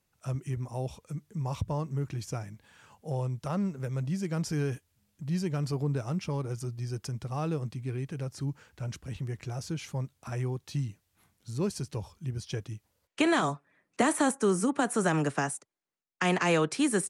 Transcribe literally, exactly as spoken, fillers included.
ähm, eben auch ähm, machbar und möglich sein. Und dann, wenn man diese ganze diese ganze Runde anschaut, also diese Zentrale und die Geräte dazu, dann sprechen wir klassisch von I O T. So ist es doch, liebes Chatty. Genau, das hast du super zusammengefasst. Ein I O T-System